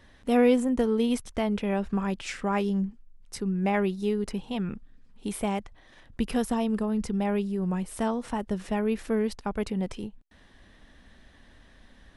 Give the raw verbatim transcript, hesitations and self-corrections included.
"There isn't the least danger of my trying to marry you to him," he said, "because I am going to marry you myself at the very first opportunity."